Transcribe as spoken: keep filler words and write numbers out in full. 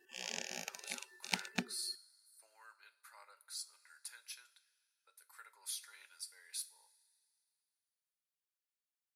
Cracks form in products under tension, but the critical strain is very small.